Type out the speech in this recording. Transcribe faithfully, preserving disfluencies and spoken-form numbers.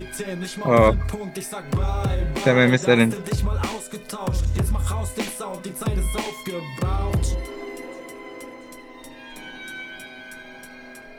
Oh. Der mein Mister denn? Jetzt mach raus den Sound, die Zeit ist aufgebaut.